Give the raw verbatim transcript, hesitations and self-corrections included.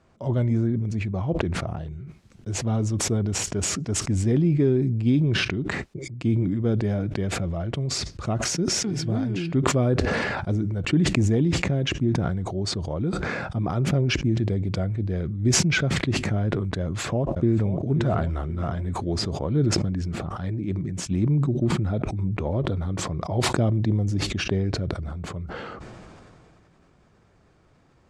organisiert man sich überhaupt in Vereinen? Es war sozusagen das, das, das gesellige Gegenstück gegenüber der, der Verwaltungspraxis. Es war ein Stück weit, also natürlich Geselligkeit spielte eine große Rolle. Am Anfang spielte der Gedanke der Wissenschaftlichkeit und der Fortbildung untereinander eine große Rolle, dass man diesen Verein eben ins Leben gerufen hat, um dort anhand von Aufgaben, die man sich gestellt hat, anhand von